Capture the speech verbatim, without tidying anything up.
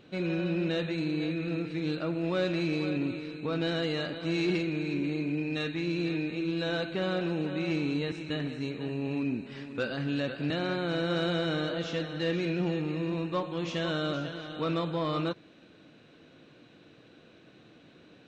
من نبي في الأولين وما يأتيهم من نبي إلا كانوا به يستهزئون فأهلكنا أشد منهم بطشا ومضى